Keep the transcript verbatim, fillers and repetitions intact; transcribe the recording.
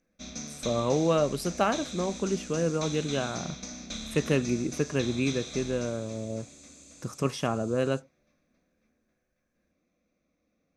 فهو بس انت عارف ان هو كل شوية بيقعد يرجع فكرة جديدة، فكرة جديدة كده تخطرش على بالك.